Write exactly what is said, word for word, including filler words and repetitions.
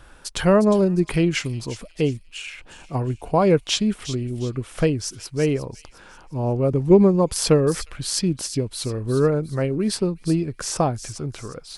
External indications of age are required chiefly where the face is veiled, or where the woman observed precedes the observer and may reasonably excite his interest.